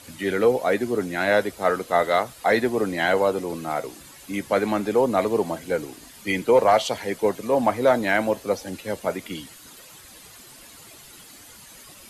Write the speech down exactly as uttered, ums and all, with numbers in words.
జడ్జీలలో ఐదుగురు న్యాయాధికారులు కాగా ఐదుగురు న్యాయవాదులు ఉన్నారు. ఈ పది మందిలో నలుగురు మహిళలు. దీంతో రాష్ట్ర హైకోర్టులో మహిళా న్యాయమూర్తుల సంఖ్య పదికి